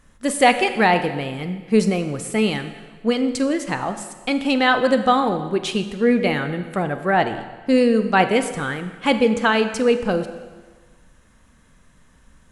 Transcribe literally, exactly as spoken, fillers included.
The second ragged man, whose name was Sam, went into his house and came out with a bone which he threw down in front of Ruddy, who, by this time, had been tied to a post